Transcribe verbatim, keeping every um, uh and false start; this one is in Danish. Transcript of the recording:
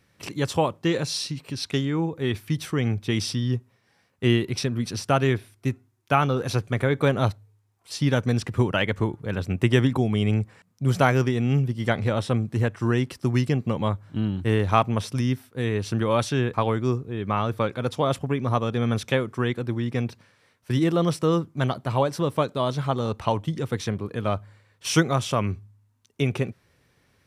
jeg tror, det at skrive uh, featuring Jay-Z, uh, eksempelvis, altså der er det, det, der er noget, altså man kan jo ikke gå ind og sige, at der er et menneske på, der ikke er på, eller sådan. Det giver vildt god mening. Nu snakkede vi inden, vi gik i gang her, også om det her Drake The Weeknd-nummer, mm. uh, Heart on My Sleeve, uh, som jo også har rykket uh, meget i folk. Og der tror jeg også, problemet har været det med, at man skrev Drake og The Weeknd. Fordi et eller andet sted, man, der har jo altid været folk, der også har lavet parodier, for eksempel, eller synger som en kendt.